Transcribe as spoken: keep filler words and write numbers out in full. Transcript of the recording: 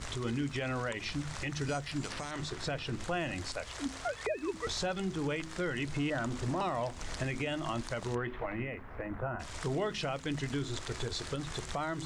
to a New Generation Introduction to Farm Succession Planning section, seven to eight thirty p m tomorrow, and again on February twenty-eighth, same time. The workshop introduces participants to farm